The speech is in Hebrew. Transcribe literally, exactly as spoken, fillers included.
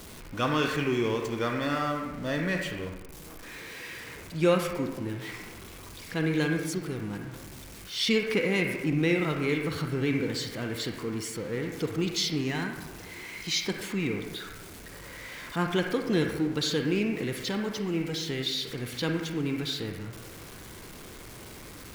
גם מהרכילויות וגם מה, מהאמת שלו. יואב קוטנר, כאן אילנה צוקרמן. שיר כאב עם מאיר אריאל וחברים ברשת א' של כל ישראל, תוכנית שנייה, השתקפויות. ההקלטות נערכו בשנים אלף תשע מאות שמונים ושש עד אלף תשע מאות שמונים ושבע.